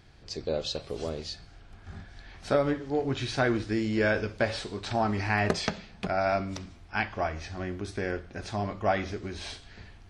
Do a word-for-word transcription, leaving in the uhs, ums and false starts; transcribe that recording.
to go our separate ways. So, I mean, what would you say was the uh, the best sort of time you had um, at Grays? I mean, was there a time at Grays that was